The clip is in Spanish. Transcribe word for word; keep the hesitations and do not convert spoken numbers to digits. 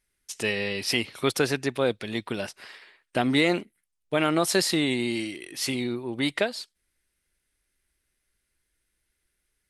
Este, sí, justo ese tipo de películas. También, bueno, no sé si, si ubicas.